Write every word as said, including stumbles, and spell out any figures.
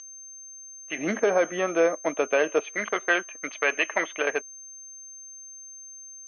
Die Winkelhalbierende unterteilt das Winkelfeld in zwei deckungsgleiche